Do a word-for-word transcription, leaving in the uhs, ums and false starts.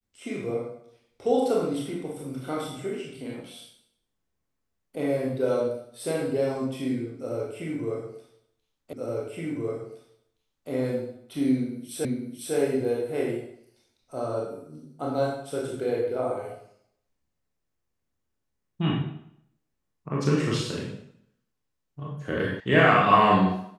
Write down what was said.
Cuba, pull some of these people from the concentration camps and uh, send them down to uh, Cuba, uh, Cuba, and to say, say that, hey, uh, I'm not such a bad guy. Hmm. That's interesting. Okay. Yeah. Um.